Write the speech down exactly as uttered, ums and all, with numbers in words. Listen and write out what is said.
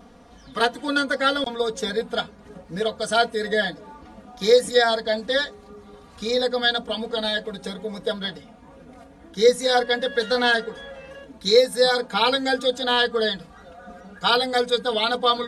బ్రతుకున్నంత కాలంలో చరిత్ర మీరు ఒక్కసారి తిరిగేయండి. కేసీఆర్ కంటే కీలకమైన ప్రముఖ నాయకుడు చెరుకు ముత్యం రెడ్డి, కేసీఆర్ కంటే పెద్ద నాయకుడు, కేసీఆర్ కాలం కలిసి వచ్చిన నాయకుడు. కాలం కలిసి వస్తే వానపాములు